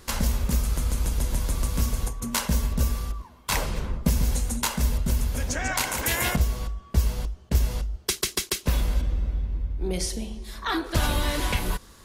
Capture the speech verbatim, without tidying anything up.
Miss me? I'm going.